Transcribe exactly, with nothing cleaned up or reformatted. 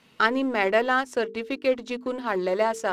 आनी मॅडलां सर्टिफिकेट जिखून हाडलेले आसा.